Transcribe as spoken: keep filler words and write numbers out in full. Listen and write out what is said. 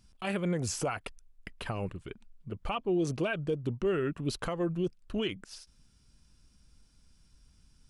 I have an exact account of it. The papa was glad that the bird was covered with twigs.